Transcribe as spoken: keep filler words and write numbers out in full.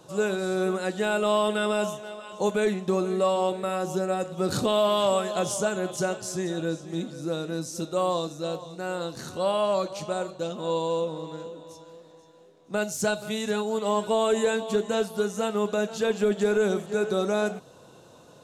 اگر آنم از عبیدالله معذرت بخوای، از سر تقصیرت میگذره. صدا زد نه خاک بر دهانت. من سفیر اون آقاییم که دست زن و بچه جو گرفته دارن